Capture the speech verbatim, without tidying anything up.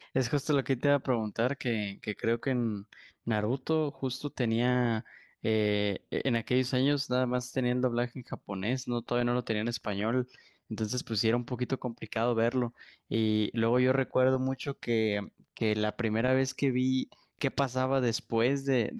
Es justo lo que te iba a preguntar, que, que creo que en Naruto justo tenía, eh, en aquellos años nada más tenía el doblaje en japonés, no, todavía no lo tenía en español, entonces pues sí era un poquito complicado verlo. Y luego yo recuerdo mucho que, que la primera vez que vi qué pasaba después de,